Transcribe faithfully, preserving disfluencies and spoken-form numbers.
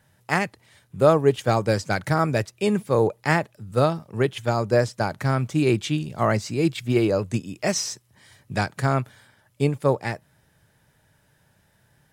at the rich valdez dot com. That's info at the rich valdez dot com. T H E R I C H V A L D E S dot com. Info at